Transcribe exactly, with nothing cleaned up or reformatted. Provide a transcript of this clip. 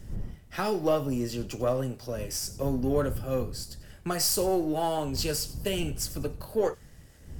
How lovely is your dwelling place, O Lord of hosts! My soul longs, yes, faints for the court